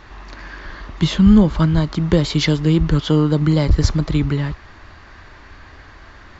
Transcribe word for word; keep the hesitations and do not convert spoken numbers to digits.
писюнов она тебя сейчас доебется туда блядь ты смотри блядь